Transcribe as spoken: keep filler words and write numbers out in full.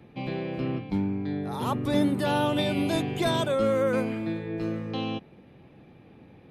I've been down in the gutter.